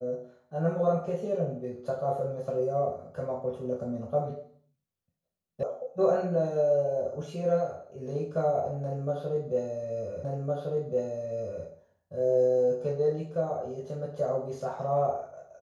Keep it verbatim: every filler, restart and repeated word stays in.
أنا مغرم كثيرًا بالثقافة المصرية كما قلت لك من قبل. أود أن أشير إليك أن المغرب أن المغرب آآ كذلك يتمتع بصحراء